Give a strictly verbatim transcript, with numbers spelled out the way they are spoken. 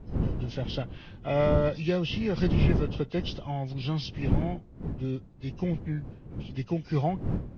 de faire ça. Euh, il y a aussi euh, rédiger votre texte en vous inspirant de des contenus, des concurrents